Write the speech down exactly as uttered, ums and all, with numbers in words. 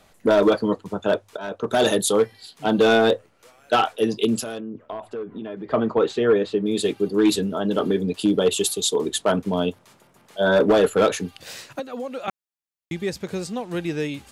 uh, working with propeller, uh, Propellerhead, sorry, and uh, that is in turn, after you know becoming quite serious in music with Reason, I ended up moving to Cubase just to sort of expand my uh, way of production. And I wonder, uh, Cubase, because it's not really the